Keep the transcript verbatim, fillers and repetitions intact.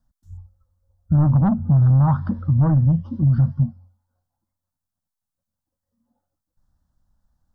Le groupe a la marque Volvic au Japon.